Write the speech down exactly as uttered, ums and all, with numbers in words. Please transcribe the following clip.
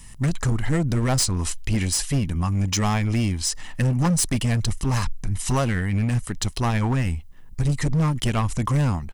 Redcoat heard the rustle of Peter's feet among the dry leaves, and at once began to flap and flutter in an effort to fly away, but he could not get off the ground.